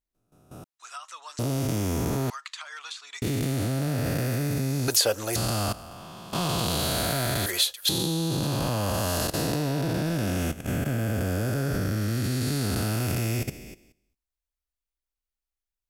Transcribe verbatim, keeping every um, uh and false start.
Without the ones who work tirelessly to would suddenly increase.